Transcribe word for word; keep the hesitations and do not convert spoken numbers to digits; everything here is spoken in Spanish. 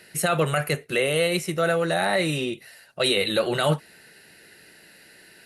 realizada por Marketplace y toda la volada y, oye, lo- un auto